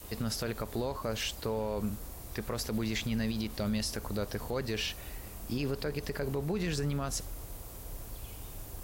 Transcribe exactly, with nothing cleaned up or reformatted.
Это настолько плохо, что ты просто будешь ненавидеть то место, куда ты ходишь, и в итоге ты как бы будешь заниматься